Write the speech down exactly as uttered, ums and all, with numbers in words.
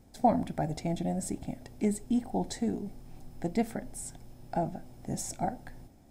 formed by the tangent and the secant is equal to the difference of this arc.